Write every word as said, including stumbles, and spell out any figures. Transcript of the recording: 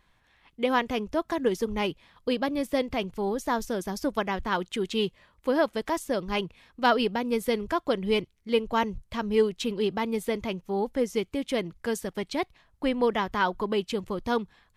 Để hoàn thành tốt các nội dung này, Ủy ban Nhân dân thành phố giao Sở Giáo dục và Đào tạo chủ trì, phối hợp với các sở ngành và Ủy ban Nhân dân các quận huyện liên quan tham mưu trình Ủy ban Nhân dân thành phố phê duyệt tiêu chuẩn cơ sở vật chất, quy mô đào tạo của bảy trường phổ thông